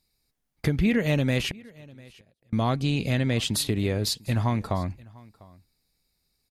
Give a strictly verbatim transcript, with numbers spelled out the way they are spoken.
Computer animation. Computer animation. Magi Animation Studios in Hong Kong.